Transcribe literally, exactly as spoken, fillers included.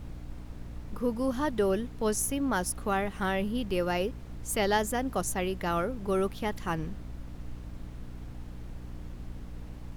ঘুগুহা দৌল পশ্চিম মাছখোৱাৰ হাৰ্হি দেৱাই চেলাজান কছাৰী গাঁৱৰ গৰখীয়া থান